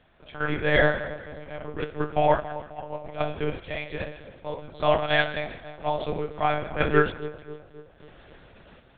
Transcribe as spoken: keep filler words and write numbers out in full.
tree there, and we report, all we got to do is change it, both install and everything, and also with private vendors.